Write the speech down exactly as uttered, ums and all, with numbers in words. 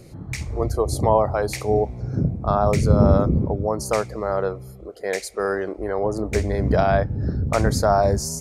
Went to a smaller high school. Uh, I was a, a one-star coming out of Mechanicsburg, and you know, wasn't a big name guy, undersized.